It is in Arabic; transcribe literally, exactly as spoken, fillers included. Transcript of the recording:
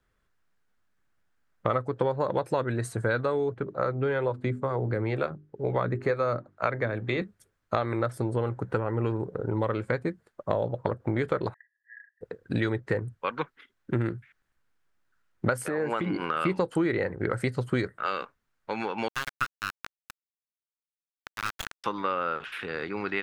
فأنا كنت بطلع, بطلع بالاستفادة وتبقى الدنيا لطيفة وجميلة، وبعد كده أرجع البيت أعمل نفس النظام اللي كنت بعمله المرة اللي فاتت، أقعد على الكمبيوتر لحد اليوم التاني. برضه. مهم. بس عموما في في تطوير، يعني بيبقى في تطوير. اه هم موصل في يوم وليلة